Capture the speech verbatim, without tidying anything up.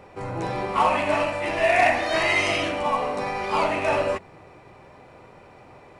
Holy Ghost in there!